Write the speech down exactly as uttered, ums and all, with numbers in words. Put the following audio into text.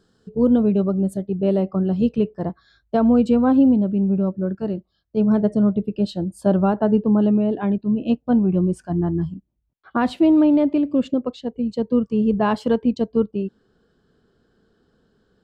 पूर्ण व्हिडिओ बघण्यासाठी bell आयकॉनलाही click करा. त्यामुळे जेव्हाही मी नवीन व्हिडिओ अपलोड करेल तेव्हा त्याचं नोटिफिकेशन सर्वात आधी तुम्हाला मिळेल आणि तुम्ही एक पण व्हिडिओ मिस करणार नाही. आश्विन महिन्यातील कृष्ण पक्षातील चतुर्थी ही दाशरथी चतुर्थी